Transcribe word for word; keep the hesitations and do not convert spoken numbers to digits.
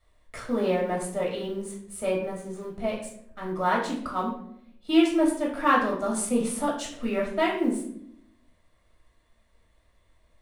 "Clare, Mister Eames," said Missus Lupex, "I'm glad you've come. Here's Mister Cradle does say such queer things."